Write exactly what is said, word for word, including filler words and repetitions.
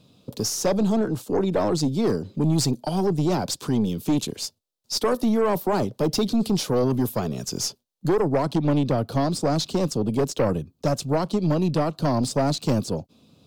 up to seven hundred forty dollars a year when using all of the app's premium features. Start the year off right by taking control of your finances. Go to rocketmoney.com slash cancel to get started. That's rocketmoney.com slash cancel.